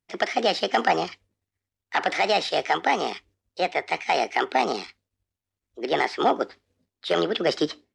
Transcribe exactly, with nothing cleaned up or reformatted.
Это подходящая компания. А подходящая компания – это такая компания, где нас могут чем-нибудь угостить.